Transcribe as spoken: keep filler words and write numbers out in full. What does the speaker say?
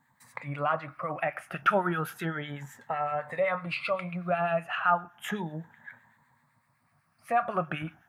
the Logic Pro X tutorial series. Uh, today I'm going to be showing you guys how to sample a beat